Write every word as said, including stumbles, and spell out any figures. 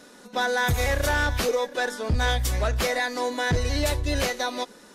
Pa' la guerra, puro personaje. Cualquier anomalía aquí le damos